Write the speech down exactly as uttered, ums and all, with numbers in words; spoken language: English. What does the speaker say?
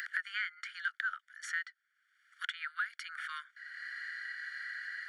At the end, he looked up and said, "What are you waiting for?"